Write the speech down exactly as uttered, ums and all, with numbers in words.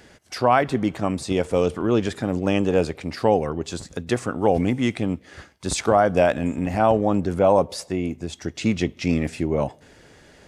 tried to become C F Os, but really just kind of landed as a controller, which is a different role. Maybe you can describe that and, and how one develops the, the strategic gene, if you will.